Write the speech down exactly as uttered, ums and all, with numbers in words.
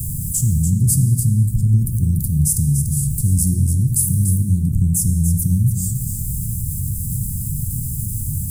Listening to Public Broadcasting, K Z Y X, ninety point seven F M.